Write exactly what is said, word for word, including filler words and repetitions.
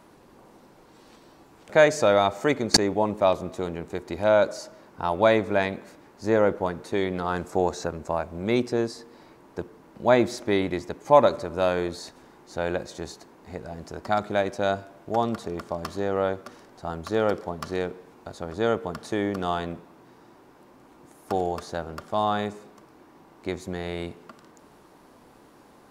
Okay, so our frequency one thousand two hundred fifty hertz, our wavelength zero point two nine four seven five meters. The wave speed is the product of those, so let's just hit that into the calculator. one two five zero times zero point zero, uh, sorry, zero point two nine four seven five gives me